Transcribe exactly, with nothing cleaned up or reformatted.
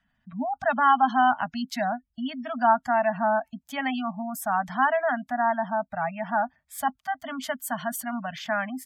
भूप्रभावः अपि च ईदृगाकारः इत्यनयोः साधारण अन्तरालः प्रायः सप्तत्रिंशत्सहस्रं वर्षाणि